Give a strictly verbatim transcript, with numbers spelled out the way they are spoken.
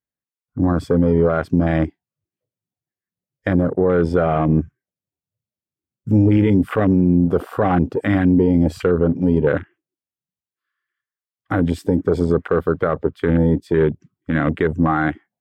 I want to say maybe last May. And it was um, leading from the front and being a servant leader. I just think this is a perfect opportunity to, you know, give my